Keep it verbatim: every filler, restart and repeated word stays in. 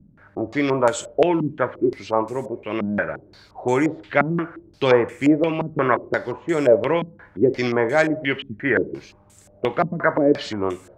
αφήνοντας όλους αυτούς τους ανθρώπους στον αέρα, χωρίς καν το επίδομα των οκτακοσίων ευρώ για την μεγάλη πλειοψηφία τους. Το ΚΚΕ